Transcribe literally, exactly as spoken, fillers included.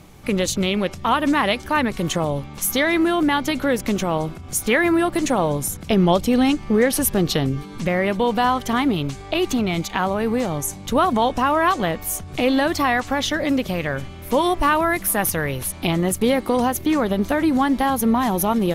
conditioning with automatic climate control, steering wheel mounted cruise control, steering wheel controls, a multi-link rear suspension, variable valve timing, eighteen inch alloy wheels, twelve volt power outlets, a low tire pressure indicator, full power accessories, and this vehicle has fewer than thirty-one thousand miles on the